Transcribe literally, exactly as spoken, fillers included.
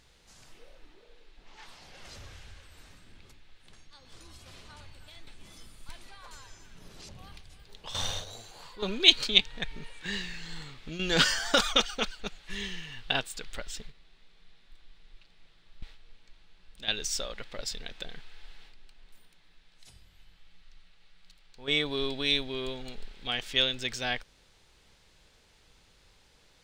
Oh, a minion! No! That's depressing. That is so depressing right there. Wee woo, wee woo. My feelings exact.